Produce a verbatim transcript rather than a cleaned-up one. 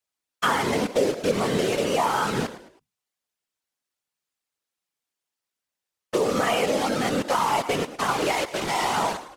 Ananti Miriamรู้ไหมเรื่องนั้นกลายเป็นข่าวใหญ่ไปแล้ว